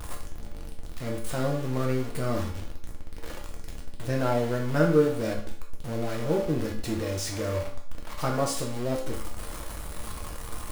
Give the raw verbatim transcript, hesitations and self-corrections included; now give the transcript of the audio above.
and found the money gone. Then I remembered that when I opened it two days ago, I must have left it